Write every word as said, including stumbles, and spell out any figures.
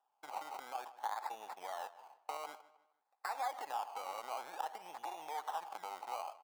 nice passing as well. Um, I like it out there, and I think he's getting more comfortable as well.